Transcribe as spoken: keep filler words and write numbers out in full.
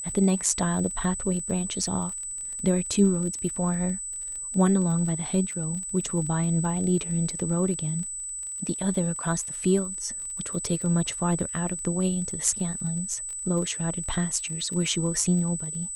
At the next stile, the pathway branches off. There are two roads before her, one along by the hedgerow, which will by and by lead her into the road again, the other across the fields, which will take her much farther out of the way into the scantlands, low-shrouded pastures where she will see nobody.